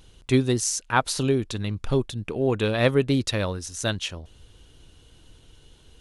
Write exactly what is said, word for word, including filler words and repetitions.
To this absolute and impotent order, every detail is essential.